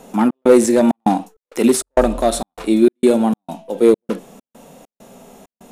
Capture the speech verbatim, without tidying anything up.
మండల వైజ్గా మనం తెలుసుకోవడం కోసం ఈ వీడియో మనం ఉపయోగపడుతుంది.